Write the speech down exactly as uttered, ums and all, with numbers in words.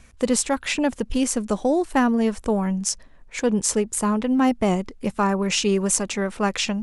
The destruction of the peace of the whole family of Thorns. Shouldn't sleep sound in my bed, if I were she, with such a reflection.